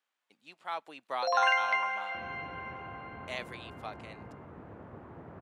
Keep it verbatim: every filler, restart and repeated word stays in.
You probably brought that album up every fucking